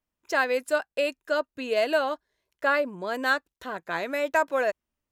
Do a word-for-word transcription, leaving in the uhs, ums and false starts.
च्यावेचो एक कप पियेलो काय मनाक थाकाय मेळटा पळय.